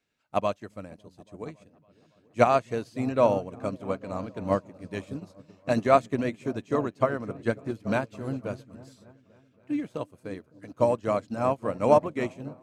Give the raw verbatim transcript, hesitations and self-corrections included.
about your financial situation. Josh has seen it all when it comes to economic and market conditions, and Josh can make sure that your retirement objectives match your investments. Do yourself a favor and call Josh now for a no-obligation,